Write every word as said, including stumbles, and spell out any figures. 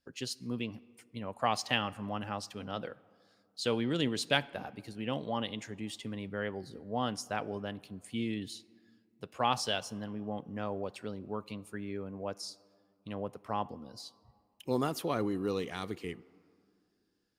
or just moving, you know, across town from one house to another. So we really respect that because we don't want to introduce too many variables at once. That will then confuse the process, and then we won't know what's really working for you and what's, you know, what the problem is. Well, and that's why we really advocate